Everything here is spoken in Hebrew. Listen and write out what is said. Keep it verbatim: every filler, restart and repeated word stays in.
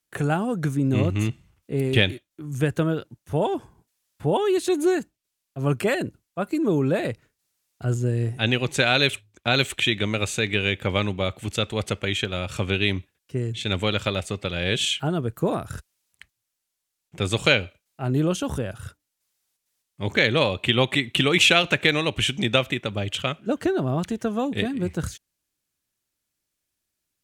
קלאו הגבינות, כן. ואתה אומר, פה, פה יש את זה, אבל כן, פאקינג מעולה. אז... אני רוצה, א', א', כשיגמר הסגר, קבענו בקבוצת וואטסאפ ההיא של החברים, כן. שנבוא אליך לעשות על האש. אנא, בכוח. אתה זוכר? אני לא שוכח. אוקיי, לא, כי לא, כי, כי לא אישרת כן או לא, פשוט נידבתי את הבית שלך. לא, כן, אמרתי תבואו, כן, בטח.